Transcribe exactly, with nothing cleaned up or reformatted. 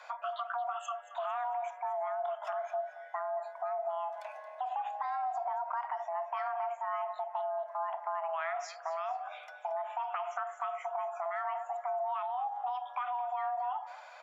Né? Se você faz só sexo tradicional, vai se estender aí meio que tá a região de